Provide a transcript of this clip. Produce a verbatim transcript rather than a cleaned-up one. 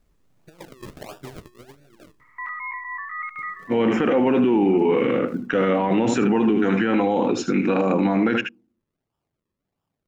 هو الفرقة برضو آه، كعناصر برضو كان فيها نواقص. انت ما عندكش